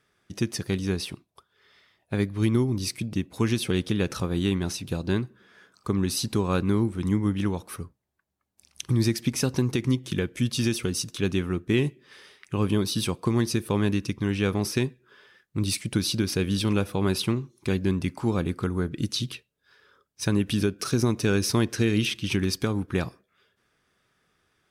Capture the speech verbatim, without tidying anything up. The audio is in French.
de ses réalisations. Avec Bruno, on discute des projets sur lesquels il a travaillé à Immersive Garden, comme le site Orano ou The New Mobile Workflow. Il nous explique certaines techniques qu'il a pu utiliser sur les sites qu'il a développés. Il revient aussi sur comment il s'est formé à des technologies avancées. On discute aussi de sa vision de la formation, car il donne des cours à l'école web éthique. C'est un épisode très intéressant et très riche qui, je l'espère, vous plaira.